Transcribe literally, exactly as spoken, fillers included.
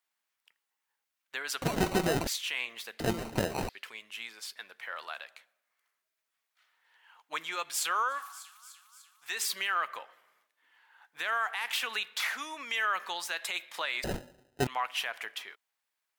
There is a exchange that between Jesus and the paralytic. When you observe this miracle, there are actually two miracles that take place in Mark chapter two.